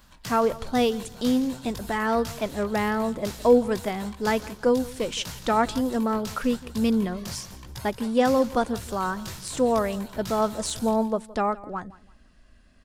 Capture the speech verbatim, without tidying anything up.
how it played in and about and around and over them like a goldfish darting among creek minnows, like a yellow butterfly soaring above a swarm of dark ones.